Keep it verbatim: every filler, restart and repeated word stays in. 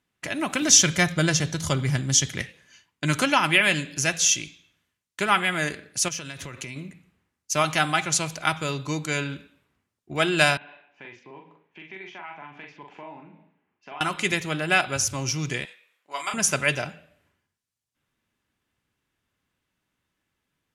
كأنه كل الشركات بلشت تدخل بهالمشكلة، إنه كله عم يعمل ذات الشيء، كله عم يعمل سوشيال نتوركينج، سواء كان مايكروسوفت، أبل، جوجل ولا فيسبوك. في كثير إشاعات عن فيسبوك فون سواء أكدت ولا لا، بس موجودة وما بنستبعدها.